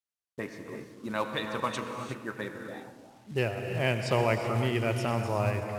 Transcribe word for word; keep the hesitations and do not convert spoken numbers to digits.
basically. You know, it's a bunch of pick your favorite band. Yeah, and so like for me, that sounds like